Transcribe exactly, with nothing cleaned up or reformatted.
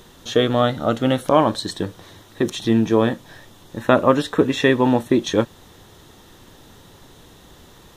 I'll show you my Arduino fire alarm system. Hope you did enjoy it. In fact, I'll just quickly show you one more feature.